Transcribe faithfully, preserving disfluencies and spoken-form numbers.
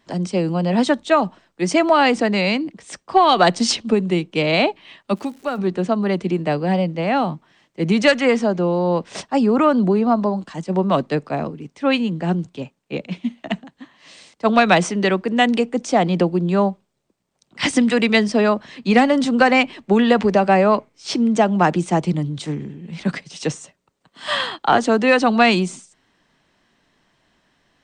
단체 응원을 하셨죠? 그리고 세모아에서는 스코어 맞추신 분들께 국밥을 또 선물해 드린다고 하는데요. 뉴저지에서도 아, 요런 모임 한번 가져보면 어떨까요? 우리 트로이님과 함께. 예. 정말 말씀대로 끝난 게 끝이 아니더군요. 가슴 졸이면서요. 일하는 중간에 몰래 보다가요. 심장마비사 되는 줄 이렇게 해주셨어요. 아 저도요 정말 이